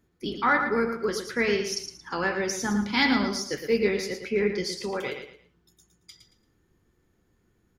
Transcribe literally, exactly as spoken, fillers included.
The artwork was praised, however, some panels the figures appear distorted.